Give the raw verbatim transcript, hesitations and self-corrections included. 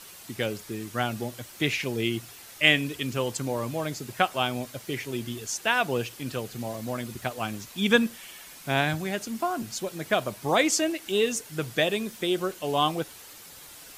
because the round won't officially end until tomorrow morning, so the cut line won't officially be established until tomorrow morning, but the cut line is even. Uh, we had some fun sweating the cut, but Bryson is the betting favorite along with